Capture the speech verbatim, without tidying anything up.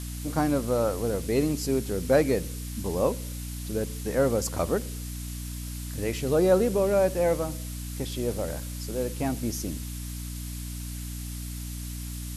some kind of uh, whether a bathing suit or a beged below, so that the erva is covered. So that it can't be seen.